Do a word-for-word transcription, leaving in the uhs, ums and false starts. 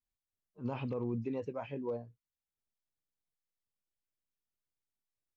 نحضر والدنيا تبقى حلوة يعني.